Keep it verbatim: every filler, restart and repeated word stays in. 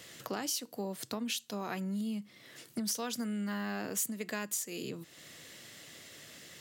классику в том, что они им сложно на, с навигацией.